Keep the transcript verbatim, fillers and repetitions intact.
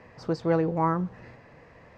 It was really warm.